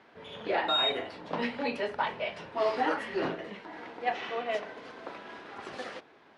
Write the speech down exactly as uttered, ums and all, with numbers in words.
Yeah. Bite it. We just bite it. Well, that's good. Yep, go ahead.